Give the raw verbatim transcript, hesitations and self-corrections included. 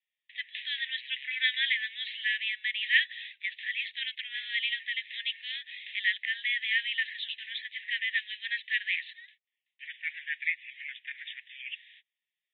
este punto de nuestro programa le damos la bienvenida. Ya está listo al otro lado del hilo telefónico el alcalde de Ávila, Jesús Manuel Sánchez Cabrera. Muy buenas tardes. Buenas tardes, Beatriz. Muy buenas tardes a todos.